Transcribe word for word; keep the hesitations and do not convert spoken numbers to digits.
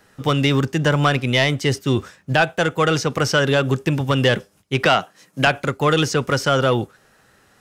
పొంది వృత్తి ధర్మానికి న్యాయం చేస్తూ డాక్టర్ కోడెల శివప్రసాద్గా గుర్తింపు పొందారు. ఇక డాక్టర్ కోడెల శివప్రసాదరావు